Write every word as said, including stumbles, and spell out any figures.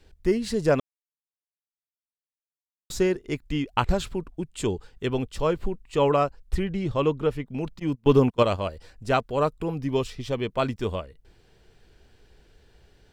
তেইশে জানুয়ারি একটি আঠাশ ফুট উচ্চ এবং ছয় ফুট চওড়া থ্রি ডি হলোগ্রাফিক মূর্তি উদ্বোধন করা হয়, যা পরাক্রম দিবস হিসাবে পালিত হয়।